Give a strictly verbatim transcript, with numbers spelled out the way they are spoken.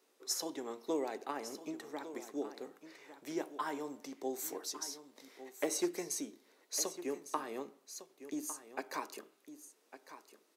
Sodium and chloride ion interact with water via ion-dipole forces. As you can see, sodium ion is a cation.